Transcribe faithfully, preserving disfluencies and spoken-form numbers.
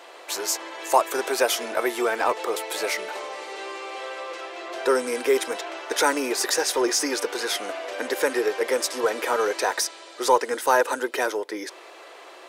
fought for the possession of a U N outpost position. During the engagement, the Chinese successfully seized the position and defended it against U N counterattacks, resulting in five hundred casualties.